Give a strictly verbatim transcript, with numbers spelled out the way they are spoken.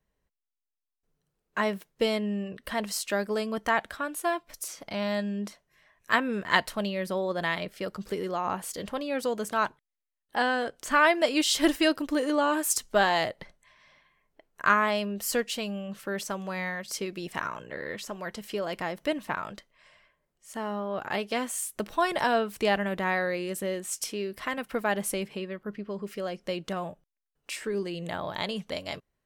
I've been kind of struggling with that concept, and I'm at twenty years old and I feel completely lost. And twenty years old is not a time that you should feel completely lost, but I'm searching for somewhere to be found, or somewhere to feel like I've been found. So I guess the point of the I Don't Know Diaries is to kind of provide a safe haven for people who feel like they don't truly know anything.